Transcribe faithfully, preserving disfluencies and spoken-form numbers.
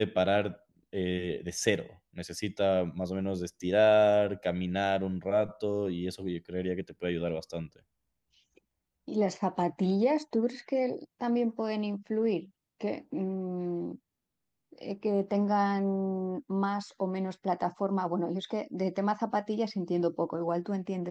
preparar eh, de cero. Necesita más o menos estirar, caminar un rato y eso yo creería que te puede ayudar bastante. ¿Y las zapatillas, tú crees que también pueden influir? Que, mm, eh, que tengan más o menos plataforma. Bueno, yo es que de tema zapatillas entiendo poco, igual tú entiendes